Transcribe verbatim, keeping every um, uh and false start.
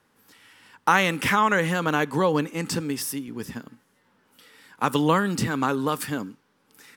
I encounter him and I grow in intimacy with him. I've learned him. I love him.